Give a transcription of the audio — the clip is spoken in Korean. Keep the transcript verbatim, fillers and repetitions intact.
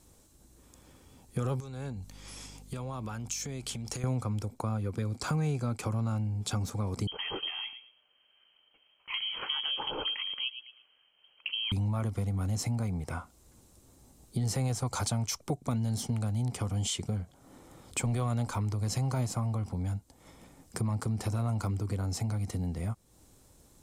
여러분은 영화 만추의 김태용 감독과 여배우 탕웨이가 결혼한 장소가 어딘지 잉마르 베리만의 생가입니다. 인생에서 가장 축복받는 순간인 결혼식을 존경하는 감독의 생가에서 한 걸 보면 그만큼 대단한 감독이라는 생각이 드는데요.